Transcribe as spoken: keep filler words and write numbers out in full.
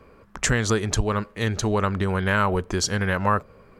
translate into what I'm into what I'm doing now with this internet marketing.